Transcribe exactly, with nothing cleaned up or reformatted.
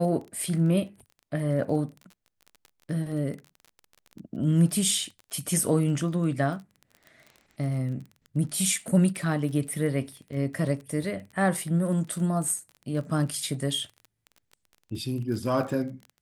o filmi e, o e, müthiş titiz oyunculuğuyla e, müthiş komik hale getirerek e, karakteri her filmi unutulmaz yapan kişidir. Kesinlikle zaten